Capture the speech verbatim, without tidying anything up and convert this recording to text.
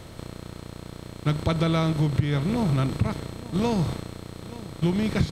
Nagpadala ang gobyerno ng truck. Lo, lumikas